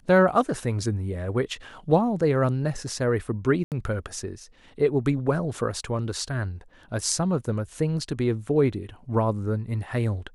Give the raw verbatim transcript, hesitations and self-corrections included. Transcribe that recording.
There are other things in the air which, while they are unnecessary for breathing purposes, it will be well for us to understand, as some of them are things to be avoided rather than inhaled.